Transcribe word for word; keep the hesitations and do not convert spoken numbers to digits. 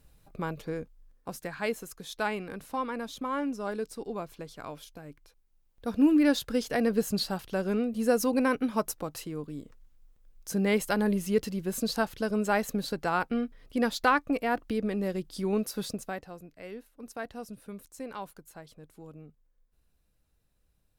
Mantel, aus der heißes Gestein in Form einer schmalen Säule zur Oberfläche aufsteigt. Doch nun widerspricht eine Wissenschaftlerin dieser sogenannten Hotspot-Theorie. Zunächst analysierte die Wissenschaftlerin seismische Daten, die nach starken Erdbeben in der Region zwischen zweitausendelf und zweitausendfünfzehn aufgezeichnet wurden.